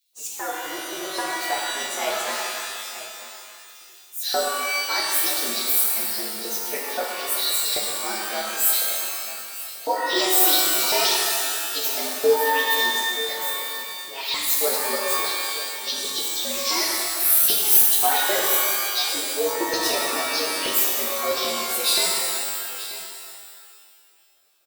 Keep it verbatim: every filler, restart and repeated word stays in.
Position.